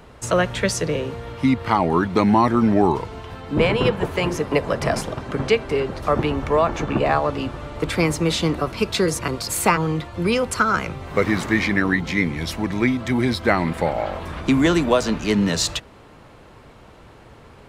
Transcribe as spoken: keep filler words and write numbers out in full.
Electricity. He powered the modern world. Many of the things that Nikola Tesla predicted are being brought to reality. The transmission of pictures and sound real time. But his visionary genius would lead to his downfall. He really wasn't in this